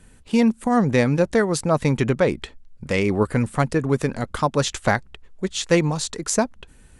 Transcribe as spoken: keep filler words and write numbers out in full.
He informed them that there was nothing to debate. They were confronted with an accomplished fact which they must accept.